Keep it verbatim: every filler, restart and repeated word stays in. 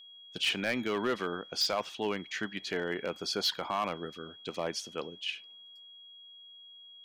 The Chenango River, a south-flowing tributary of the Susquehanna River, divides the village.